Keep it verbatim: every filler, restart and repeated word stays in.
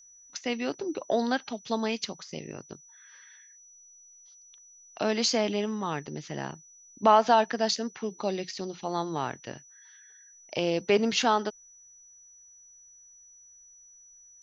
seviyordum ki onları toplamayı çok seviyordum. Öyle şeylerim vardı mesela. Bazı arkadaşlarımın pul koleksiyonu falan vardı. Ee, benim şu anda